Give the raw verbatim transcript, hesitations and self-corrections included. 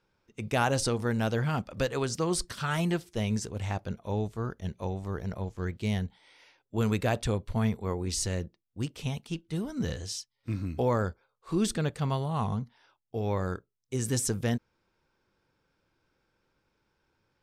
it got us over another hump. But it was those kind of things that would happen over and over and over again when we got to a point where we said, we can't keep doing this. Mm-hmm. Or who's going to come along? Or is this event